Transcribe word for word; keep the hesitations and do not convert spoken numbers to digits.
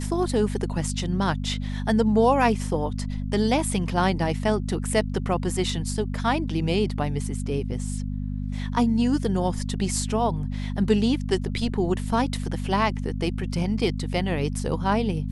thought over the question much, and the more I thought, the less inclined I felt to accept the proposition so kindly made by Missus Davis. I knew the North to be strong, and believed that the people would fight for the flag that they pretended to venerate so highly.